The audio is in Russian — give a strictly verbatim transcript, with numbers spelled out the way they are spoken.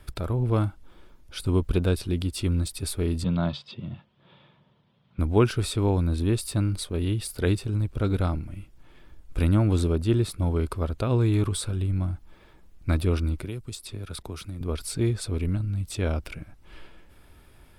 Второго, чтобы придать легитимности своей династии. Но больше всего он известен своей строительной программой. При нем возводились новые кварталы Иерусалима, надежные крепости, роскошные дворцы, современные театры.